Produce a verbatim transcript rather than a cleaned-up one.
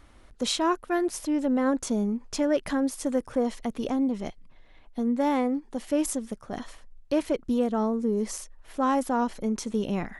The shock runs through the mountain till it comes to the cliff at the end of it, and then the face of the cliff, if it be at all loose, flies off into the air.